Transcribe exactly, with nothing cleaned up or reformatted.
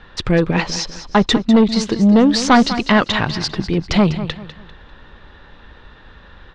progress, I took notice that no sight of the outhouses could be obtained.